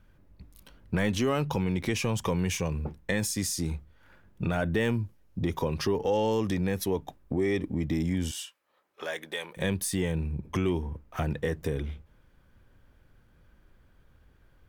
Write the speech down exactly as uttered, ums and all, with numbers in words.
Nigerian Communications Commission (N C C) na dem dey control all the network wey we dey use, like dem M T N, Glo and Airtel.